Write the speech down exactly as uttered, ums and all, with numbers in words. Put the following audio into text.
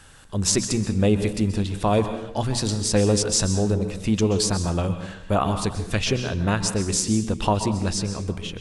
On the sixteenth of May fifteen thirty-five, officers and sailors assembled in the Cathedral of Saint Malo, where after confession and mass they received the parting blessing of the bishop.